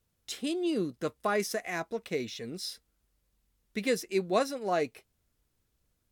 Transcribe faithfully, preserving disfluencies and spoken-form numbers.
continue the FISA applications, because it wasn't like